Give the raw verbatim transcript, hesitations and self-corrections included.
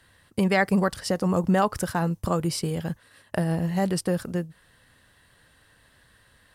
in werking wordt gezet om ook melk te gaan produceren. Uh, hè, dus de, de